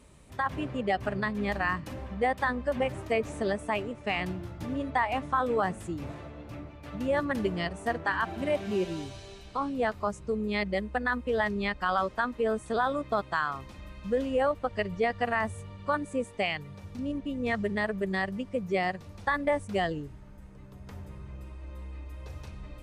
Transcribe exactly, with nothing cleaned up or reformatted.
tapi tidak pernah nyerah. Datang ke backstage selesai event, minta evaluasi. Dia mendengar serta upgrade diri. Oh ya, kostumnya dan penampilannya kalau tampil selalu total. Beliau pekerja keras, konsisten. Mimpinya benar-benar dikejar, tanda sekali.